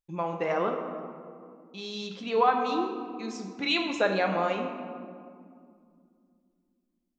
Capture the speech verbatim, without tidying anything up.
Irmão dela, e criou a mim e os primos da minha mãe.